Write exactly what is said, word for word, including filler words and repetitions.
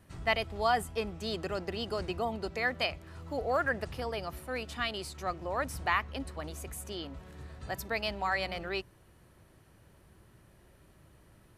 that it was indeed Rodrigo Digong Duterte who ordered the killing of three Chinese drug lords back in twenty sixteen. Let's bring in Marian Enrique.